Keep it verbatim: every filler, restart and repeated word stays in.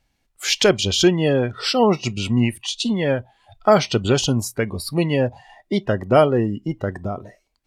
W Szczebrzeszynie chrząszcz brzmi w trzcinie, a Szczebrzeszyn z tego słynie i tak dalej, i tak dalej.